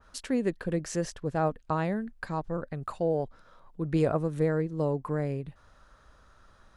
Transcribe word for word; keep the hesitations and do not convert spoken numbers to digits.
industry that could exist without iron, copper, and coal would be of a very low grade.